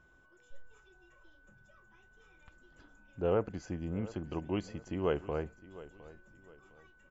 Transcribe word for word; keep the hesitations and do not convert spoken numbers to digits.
давай присоединимся к другой сети wi fi